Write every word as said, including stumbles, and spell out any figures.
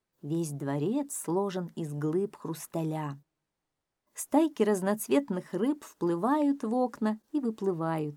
Весь дворец сложен из глыб хрусталя. Стайки разноцветных рыб вплывают в окна и выплывают.